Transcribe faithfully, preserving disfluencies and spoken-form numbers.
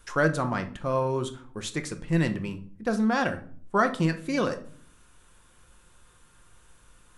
treads on my toes, or sticks a pin into me, it doesn't matter, for I can't feel it.